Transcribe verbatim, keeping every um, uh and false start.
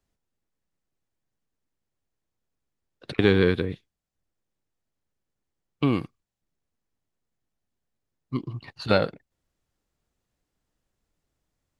对对对对，嗯嗯，是的，